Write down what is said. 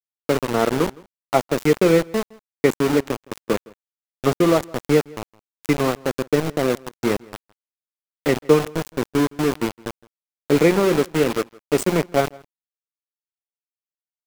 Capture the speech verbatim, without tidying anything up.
perdonarlo? Hasta siete veces. Jesús le contestó, no solo hasta siete, sino hasta setenta veces siete. Entonces Jesús les dijo, el reino de los cielos es semejante